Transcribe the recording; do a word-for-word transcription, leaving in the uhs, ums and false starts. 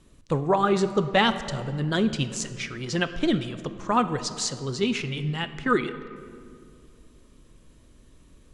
The rise of the bathtub in the nineteenth century is an epitome of the progress of civilization in that period.